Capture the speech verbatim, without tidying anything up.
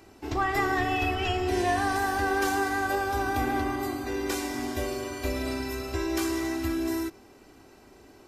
When I'm in love.